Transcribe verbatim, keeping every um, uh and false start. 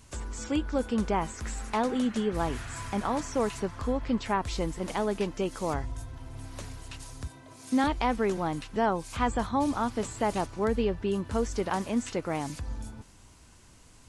Sleek-looking desks, L E D lights, and all sorts of cool contraptions and elegant decor. Not everyone, though, has a home office setup worthy of being posted on Instagram.